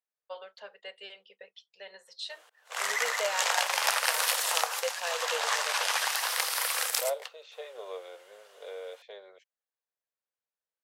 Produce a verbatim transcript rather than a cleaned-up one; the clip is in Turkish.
olur tabii dediğim gibi kitleniz için. Bunu bir değerlendirmek lazım. Tam detaylı verilere de. Belki şey de olabilir. Biz e, şey de